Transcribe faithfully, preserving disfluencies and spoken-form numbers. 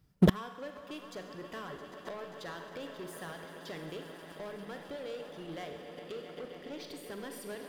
भागवत के चक्रताल और जागटे के साथ चंडे और मध्यलय की लय एक उत्कृष्ट समस्वर